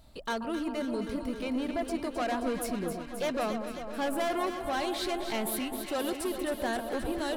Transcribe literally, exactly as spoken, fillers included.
আগ্রহীদের মধ্যে থেকে নির্বাচিত করা হয়েছিল এবং হাজারো খোয়াইশেন ऐसी চলচ্চিত্রে তার অভিনয়